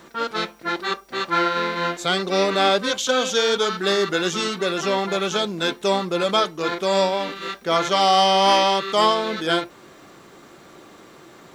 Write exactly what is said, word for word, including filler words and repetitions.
Cinq gros navires chargés de blé, Belgique, Belgion, Belgenetton, Bellemargoton, car j'entends bien